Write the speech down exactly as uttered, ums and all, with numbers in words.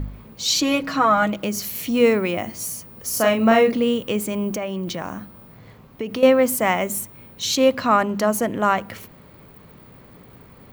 Shere Khan is furious, so Mowgli is in danger. Bagheera says Shere Khan doesn't like